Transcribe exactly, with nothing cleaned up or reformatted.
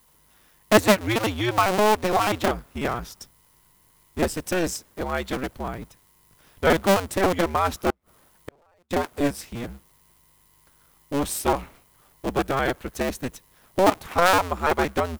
Is it really you, my Lord Elijah? He asked. Yes, it is, Elijah replied. Now go and tell your master, Elijah is here. Oh, sir, Obadiah protested. What harm have I done